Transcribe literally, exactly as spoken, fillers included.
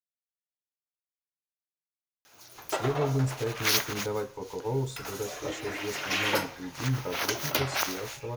Следовало бы настоятельно рекомендовать прокурору соблюдать хорошо известные нормы поведения работников сферы правосудия.